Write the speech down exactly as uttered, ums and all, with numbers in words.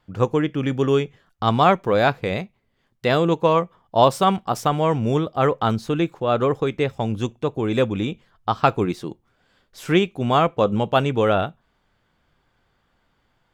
শুদ্ধ কৰি তুলিবলৈ আমাৰ প্ৰয়াসে তেওঁলোকৰ অছাম আসামৰ মূল আৰু আঞ্চলিক সোৱাদৰ সৈতে সংযুক্ত কৰিলে বুলি আশা কৰিছোঁ। শ্ৰী কুমাৰ পদ্মপাণি বৰা